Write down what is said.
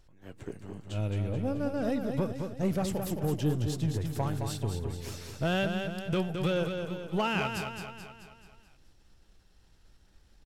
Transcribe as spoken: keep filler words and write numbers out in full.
Yeah, pretty much. Ah, there you go. No, no, no. Hey, but, hey, that's what football journalists do. They find the story. Um, the, the lad